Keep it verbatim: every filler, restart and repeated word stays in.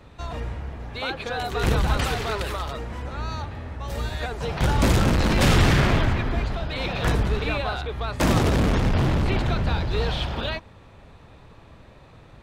Die können sich noch was machen. Kann sie klauen, das Gepäck von mir. Die können sich auf was gefasst machen. Sichtkontakt, wir sprengen.